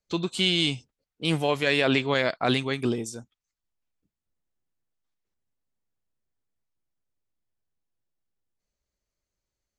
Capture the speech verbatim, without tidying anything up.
Tudo que envolve aí a língua, a língua inglesa.